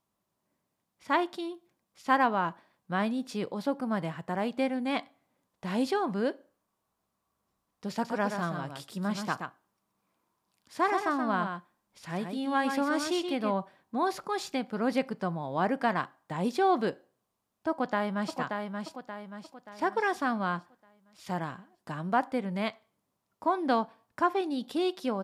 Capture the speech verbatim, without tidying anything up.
最近、サラは毎日遅くまで働いてるね。大丈夫？とさくらさんは聞きました。サラさんは、最近は忙しいけど、もう少しでプロジェクトも終わるから大丈夫。と答えました。さくらさんは、サラ、頑張ってるね。今度カフェにケーキを